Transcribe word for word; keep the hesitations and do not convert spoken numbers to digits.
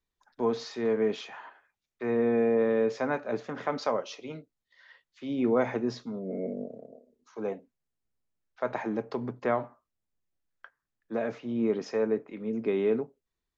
بص يا باشا، في سنة ألفين وخمسة وعشرين في واحد اسمه فلان فتح اللابتوب بتاعه، لقى فيه رسالة إيميل جايله